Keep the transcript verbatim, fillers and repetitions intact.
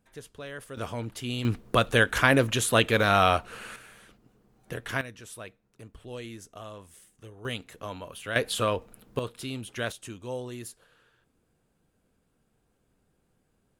player for the home team, but they're kind of just like at a, they're kind of just like employees of the rink almost, right? So both teams dress two goalies.